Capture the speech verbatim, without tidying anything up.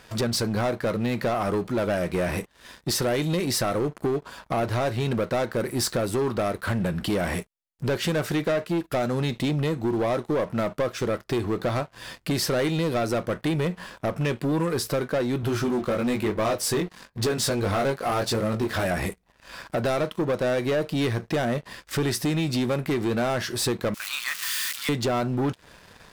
جنسنگھار کرنے کا آروپ لگایا گیا ہے۔ اسرائیل نے اس آروپ کو آدھارہین بتا کر اس کا زوردار کھنڈن کیا ہے۔ دکشن افریقہ کی قانونی ٹیم نے گروار کو اپنا پکش رکھتے ہوئے کہا کہ اسرائیل نے غازہ پٹی میں اپنے پورن استر کا یدھ شروع کرنے کے بعد سے جن سنگھارک آچرن دکھایا ہے۔ عدالت کو بتایا گیا کہ یہ ہتیائیں فلسطینی جیون کے وناش سے کم نہیں ہیں، یہ جان بوجھ